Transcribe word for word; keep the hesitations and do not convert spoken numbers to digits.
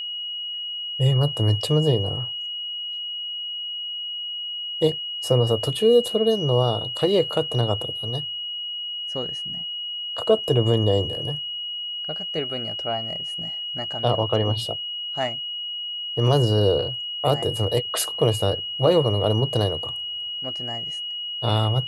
えー、待って、めっちゃむずいな。え、そのさ、途中で取られるのは、鍵がかかってなかったことだね。そうですね。かかってる分にはいいんだよね。かかってる分には取られないですね。中身あ、は。わかりました。はい。で、まず、あ、待はい。って、その X 国の人は、Y 国のあれ持ってないのか。持ってないですね。あー、待って